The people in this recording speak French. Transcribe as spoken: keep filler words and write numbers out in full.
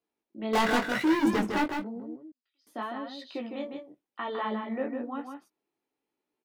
Mais la reprise de paquebots, plus sage, culmine à la le mois